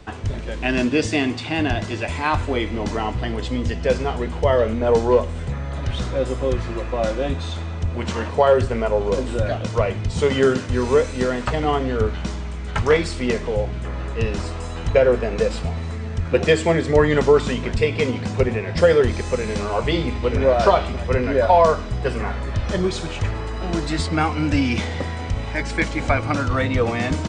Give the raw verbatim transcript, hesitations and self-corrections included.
Okay. And then this antenna is a half wave no ground plane, which means it does not require a metal roof. As opposed to the five eighths. Which requires the metal roof. Exactly. Right. So your, your, your antenna on your race vehicle is better than this one. But this one is more universal. You could take it and you could put it in a trailer, you could put it in an R V, you could put it in right. a truck, you could put it in a yeah. car, doesn't matter. And we switched. We're just mounting the X fifty-five hundred radio in.